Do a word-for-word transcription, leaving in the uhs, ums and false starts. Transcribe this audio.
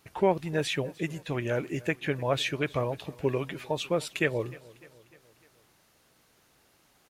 La coordination éditoriale est actuellement assurée par l'anthropologue Françoise Quérol.